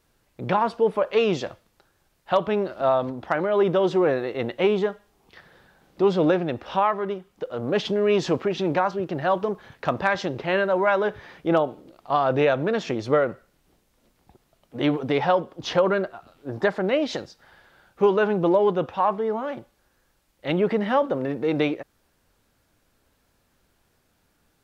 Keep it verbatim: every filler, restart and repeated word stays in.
Gospel for Asia, helping um, primarily those who are in, in Asia, those who are living in poverty, the missionaries who are preaching the gospel, you can help them. Compassion Canada, where I live, you know, uh, they have ministries where they, they help children in different nations who are living below the poverty line. And you can help them. They, they,